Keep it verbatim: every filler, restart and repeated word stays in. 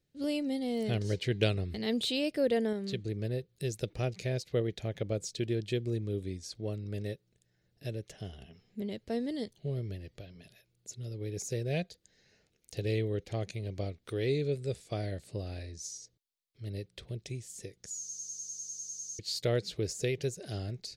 Ghibli Minute. I'm Richard Dunham. And I'm Chieko Dunham. Ghibli Minute is the podcast where we talk about Studio Ghibli movies one minute at a time. Minute by minute. Or minute by minute. It's another way to say that. Today we're talking about Grave of the Fireflies, minute twenty-six. Which starts with Seita's aunt